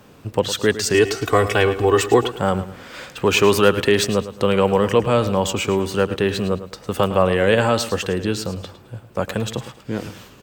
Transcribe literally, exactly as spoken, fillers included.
but it's great to see it, the current climate of motorsport. Um, I suppose shows the reputation that Donegal Motoring Club has, and also shows the reputation that the Finn Valley area has for stages and yeah, that kind of stuff. Yeah.